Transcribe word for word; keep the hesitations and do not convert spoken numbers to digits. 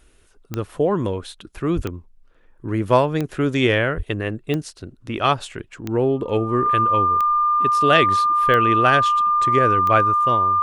the foremost through them. Revolving through the air in an instant, the ostrich rolled over and over, its legs fairly lashed together by the thong.